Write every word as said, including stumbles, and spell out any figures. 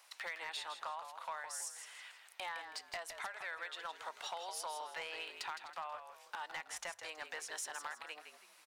Superior National Golf Course. And as part of their original proposal, they talked about uh, next step being a business and a marketing